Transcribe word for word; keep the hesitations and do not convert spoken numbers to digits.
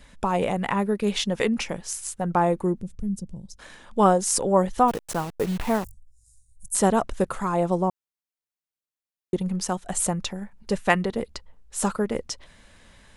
by an aggregation of interests than by a group of principles, was, or thought itself, in peril. It set up the cry of alarm, feeling himself a centre, defended it, succoured it.